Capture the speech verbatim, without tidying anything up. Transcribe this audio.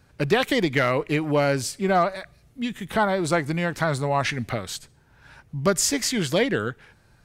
A decade ago, it was, you know, you could kind of, it was like the New York Times and the Washington Post. But six years later,